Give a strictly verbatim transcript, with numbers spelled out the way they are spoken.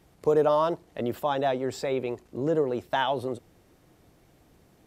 Put it on, and you find out you're saving literally thousands